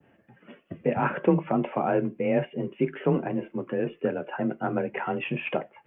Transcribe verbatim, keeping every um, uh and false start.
Beachtung fand vor allem Bayers Entwicklung eines Modells der lateinamerikanischen Stadt.